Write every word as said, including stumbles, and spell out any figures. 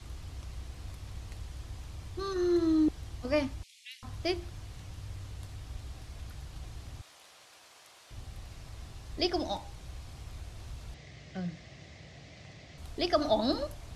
Ok, tiếp. Lý Công Uẩn. Ừ. Lý Công Uẩn